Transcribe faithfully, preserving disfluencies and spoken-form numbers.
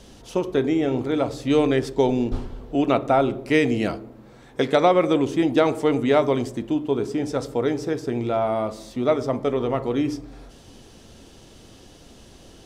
sostenían relaciones con una tal Kenia. El cadáver de Lucien Yang fue enviado al Instituto de Ciencias Forenses en la ciudad de San Pedro de Macorís